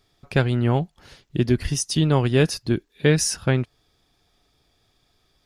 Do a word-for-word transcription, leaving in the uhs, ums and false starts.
Carignan et de Christine Henriette de Hesse-Rheinfels.